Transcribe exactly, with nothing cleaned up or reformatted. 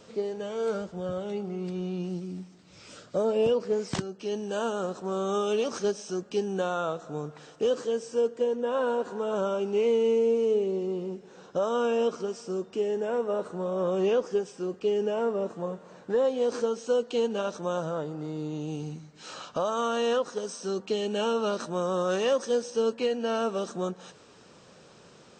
Nachmani. Oh, il chesuk nachman, il chesuk nachman, il chesuk nachmani. Oh, il chesuk nachman, il chesuk nachman, il chesuk nachmani. Oh, il chesuk nachman, il chesuk nachman.